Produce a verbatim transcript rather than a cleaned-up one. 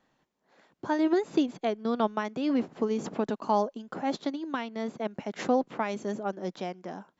Parliament sits at noon on Monday with police protocol in questioning miners and petrol prices on the agenda